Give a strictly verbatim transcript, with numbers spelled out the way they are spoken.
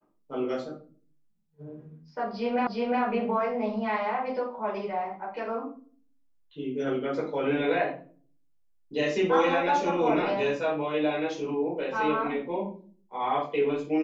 हल्का सा। सब्जी में सब्जी में अभी बॉईल नहीं आया है, अभी तो खौल ही रहा है। अब क्या करूं? ठीक है, हल्का सा खोलने लगा है। जैसे ही हाँ, बॉईल आना हल्का सा शुरू हो खौल ना, गया है। जैसा बॉईल आना शुरू हो वैसे हाँ ही हाँ। अपने को हाफ टेबल स्पून